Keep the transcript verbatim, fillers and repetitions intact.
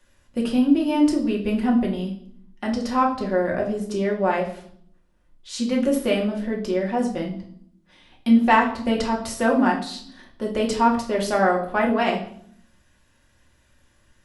The king began to weep in company, and to talk to her of his dear wife. She did the same of her dear husband. In fact, they talked so much that they talked their sorrow quite away.